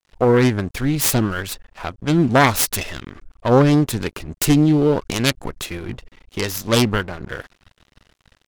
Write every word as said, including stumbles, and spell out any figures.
or even three summers, have been lost to him, owing to the continual inquietude he has labored under.